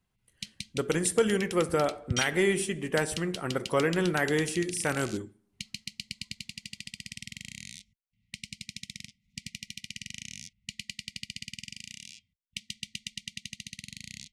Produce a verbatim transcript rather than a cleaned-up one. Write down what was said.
The principal unit was the Nagayoshi Detachment under Colonel Nagayoshi Sanobu.